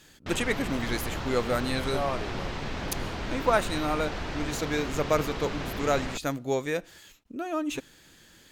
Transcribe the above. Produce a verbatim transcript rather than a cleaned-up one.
Do ciebie ktoś mówi, że jesteś chujowy, a nie, że... No i właśnie, no ale ludzie sobie za bardzo to ubzdurali gdzieś tam w głowie, no i oni się...